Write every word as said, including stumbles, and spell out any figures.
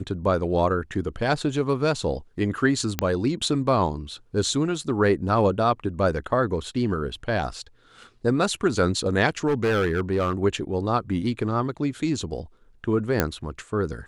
by the water to the passage of a vessel increases by leaps and bounds as soon as the rate now adopted by the cargo steamer is passed, and thus presents a natural barrier beyond which it will not be economically feasible to advance much further.